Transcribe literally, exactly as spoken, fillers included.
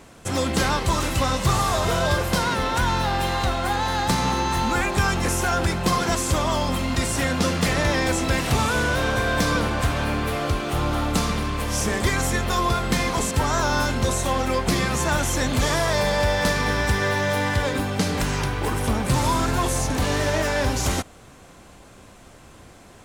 Mudar, por favor. No engañes a mi corazón diciendo que es mejor seguir siendo amigos cuando solo piensas en él. Por favor, no seas